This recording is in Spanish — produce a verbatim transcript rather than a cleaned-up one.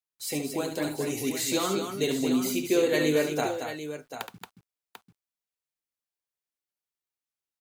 se encuentra en jurisdicción del municipio de La Libertad.